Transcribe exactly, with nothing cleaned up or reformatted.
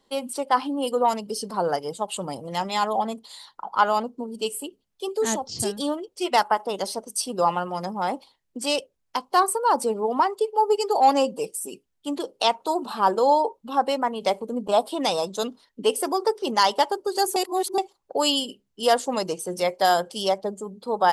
এর যে কাহিনী এগুলো অনেক বেশি ভালো লাগে সবসময়, মানে আমি আরো অনেক আরো অনেক মুভি দেখছি, কিন্তু আচ্ছা। সবচেয়ে ইউনিক যে ব্যাপারটা এটার সাথে ছিল আমার মনে হয় যে একটা আছে না যে রোমান্টিক মুভি কিন্তু অনেক দেখছি, কিন্তু এত ভালোভাবে মানে দেখো তুমি দেখে নাই একজন দেখছে বলতে কি নায়িকাটা তো জাস্ট বসে ওই ইয়ার সময় দেখছে যে একটা কি একটা যুদ্ধ বা